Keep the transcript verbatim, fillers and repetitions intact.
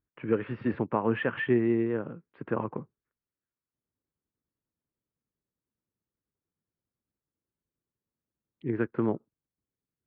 Tu vérifies s'ils sont pas recherchés, heu, et cetera, quoi. Exactement.